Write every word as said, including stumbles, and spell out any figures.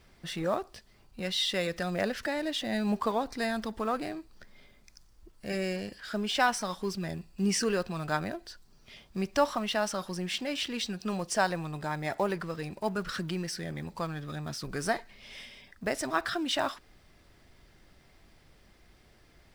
ראשיות, יש יותר מאלף כאלה שמוכרות לאנתרופולוגים. חמישה עשר אחוז מהן ניסו להיות מונוגמיות. מתוך חמישה עשר אחוזים, שני שליש נתנו מוצא למונוגמיה או לגברים, או בחגים מסוימים, או כל מיני דברים מהסוג הזה. בעצם רק חמישה אחוז